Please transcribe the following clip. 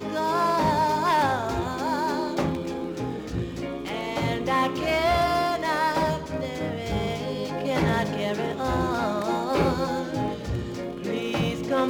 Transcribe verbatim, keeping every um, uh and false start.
God, and I cannot, cannot carry on. Please come